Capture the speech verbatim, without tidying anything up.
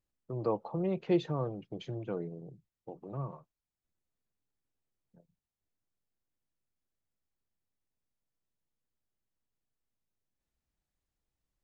좀 더 커뮤니케이션 중심적인 거구나.